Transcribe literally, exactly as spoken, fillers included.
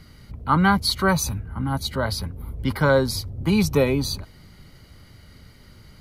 I'm not stressing. I'm not stressing because these days,